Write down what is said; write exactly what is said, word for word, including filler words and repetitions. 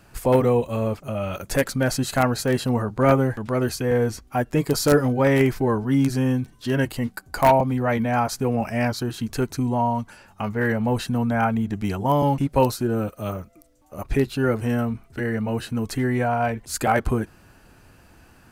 photo of uh, a text message conversation with her brother. Her brother says, I think a certain way for a reason. Jenna can call me right now. I still won't answer. She took too long. I'm very emotional now. I need to be alone. He posted a, a, a picture of him, very emotional, teary-eyed. Sky put,